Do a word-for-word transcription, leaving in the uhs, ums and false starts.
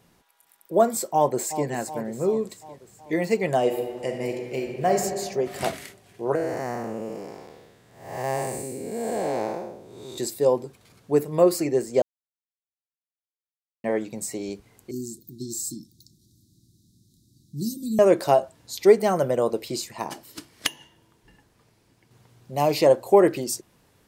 Once all the skin has been removed, you're going to take your knife and make a nice straight cut, which is filled with mostly this yellow area you can see is the seed. Then make another cut straight down the middle of the piece you have. Now you should have quarter pieces.